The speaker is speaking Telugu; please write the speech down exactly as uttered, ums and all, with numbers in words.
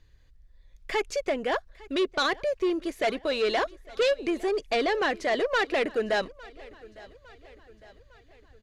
ఖచ్చితంగా! మీ పార్టీ థీమ్కి సరిపోయేలా కేక్ డిజైన్ ఎలా మార్చాలో మాట్లాడుకుందాం.